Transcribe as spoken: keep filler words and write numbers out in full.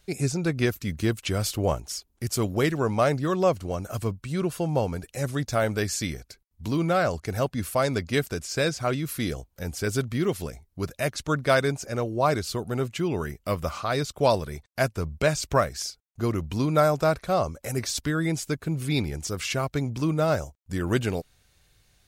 isn't a gift you give just once. It's a way to remind your loved one of a beautiful moment every time they see it. Blue Nile can help you find the gift that says how you feel and says it beautifully, with expert guidance and a wide assortment of jewelry of the highest quality at the best price. Go to Blue Nile dot com and experience the convenience of shopping Blue Nile, the original.